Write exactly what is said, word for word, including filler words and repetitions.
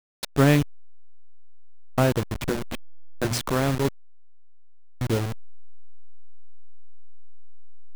sprang inside of the church and scrambled the window.